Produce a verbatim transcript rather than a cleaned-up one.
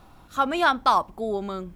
เขาไม่ยอมตอบกูมึง